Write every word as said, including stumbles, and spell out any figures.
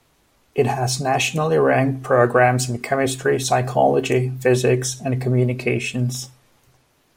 It has nationally ranked programs in chemistry, psychology, physics, and communications.